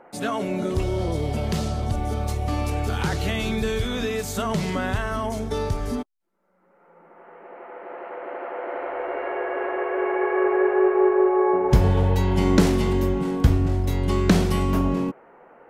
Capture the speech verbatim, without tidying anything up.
Don't go. I can't do this on my own.